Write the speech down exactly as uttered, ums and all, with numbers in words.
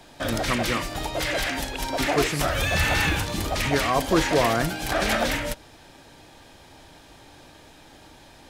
And come jump. Keep pushing. Here, I'll push Y.